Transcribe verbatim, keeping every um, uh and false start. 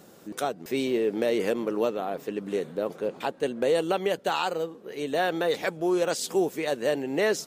قادم في ما يهم الوضع في البلاد. دونك حتى البيان لم يتعرض إلى ما يحبوا يرسخوه في أذهان الناس